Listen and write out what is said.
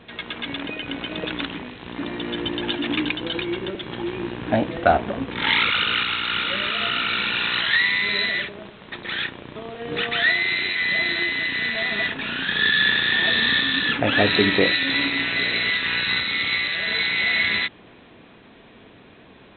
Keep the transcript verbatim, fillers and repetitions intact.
はい、スタート。はい、帰ってきて。